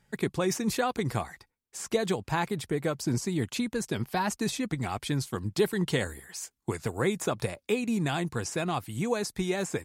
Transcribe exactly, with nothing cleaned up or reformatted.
Marketplace and shopping cart. Schedule package pickups and see your cheapest and fastest shipping options from different carriers. With rates up to eighty-nine percent off U S P S and